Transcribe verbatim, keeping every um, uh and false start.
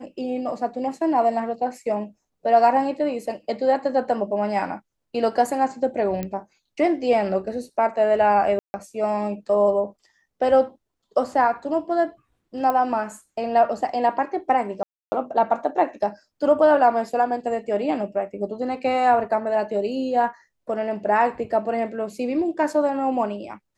y, no, o sea, tú no haces nada en la rotación, pero agarran y te dicen, estudiate este tema para mañana. Y lo que hacen así te preguntan. Yo entiendo que eso es parte de la educación y todo, pero, o sea, tú no puedes nada más, en la, o sea, en la parte práctica, la parte práctica, tú no puedes hablarme solamente de teoría en lo práctico, tú tienes que abarcarme de la teoría, ponerlo en práctica. Por ejemplo, si vimos un caso de neumonía,